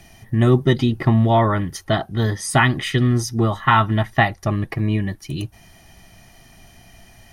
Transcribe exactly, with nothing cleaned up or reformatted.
Nobody can warrant that the sanctions will have an effect on the community.